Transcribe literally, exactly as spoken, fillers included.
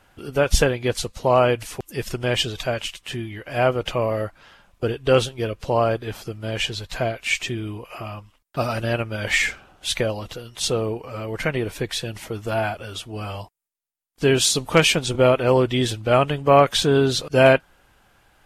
that setting gets applied for if the mesh is attached to your avatar, but it doesn't get applied if the mesh is attached to um, uh, an Animesh skeleton. So uh, we're trying to get a fix in for that as well. There's some questions about L O Ds and bounding boxes. That